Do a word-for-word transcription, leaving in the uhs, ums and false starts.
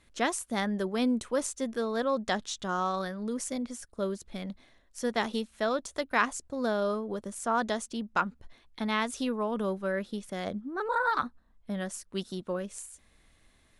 Just then the wind twisted the little Dutch doll and loosened his clothespin, so that he fell to the grass below with a sawdusty bump, and as he rolled over, he said, "Mama!" in a squeaky voice.